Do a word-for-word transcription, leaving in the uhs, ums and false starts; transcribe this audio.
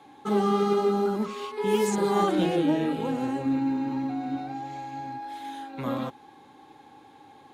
Israel.